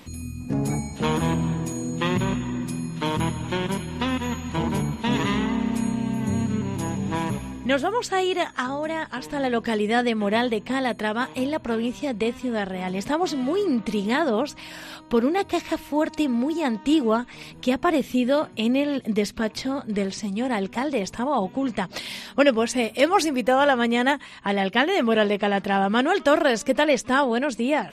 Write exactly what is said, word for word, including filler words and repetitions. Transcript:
Nos vamos a ir ahora hasta la localidad de Moral de Calatrava, en la provincia de Ciudad Real. Estamos muy intrigados por una caja fuerte muy antigua que ha aparecido en el despacho del señor alcalde. Estaba oculta. Bueno, pues eh, hemos invitado a la mañana al alcalde de Moral de Calatrava, Manuel Torres. ¿Qué tal está? Buenos días.